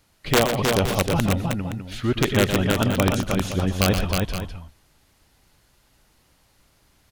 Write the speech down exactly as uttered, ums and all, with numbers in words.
Kehr aus der Verbannung führte er seine Anwaltskanzlei weiter.